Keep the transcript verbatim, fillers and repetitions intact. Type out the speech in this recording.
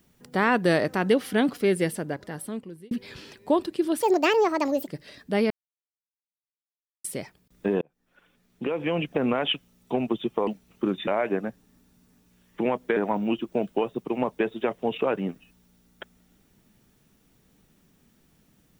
Tada, Tadeu Franco fez essa adaptação, inclusive. Conta o que vocês mudaram em A Roda Música. Daí a... É. Gavião de Penacho, como você falou, Franciaga, né? Foi uma, uma música composta por uma peça de Afonso Arinos.